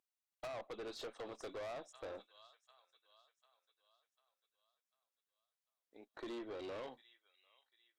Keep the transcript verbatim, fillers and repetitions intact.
Ah, o Poderoso Chefão você gosta? Incrível, não?